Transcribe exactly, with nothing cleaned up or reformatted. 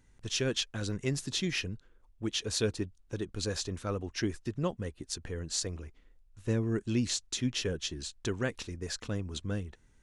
The Church as an institution, which asserted that it possessed infallible truth, did not make its appearance singly. There were at least two churches directly this claim was made.